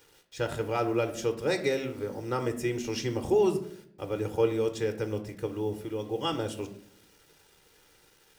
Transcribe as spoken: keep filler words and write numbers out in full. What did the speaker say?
שהחברה עלולה לפשוט רגל, ואומנם מציעים שלושים אחוז, אבל יכול להיות שאתם לא תקבלו אפילו אגורה מהשלושים.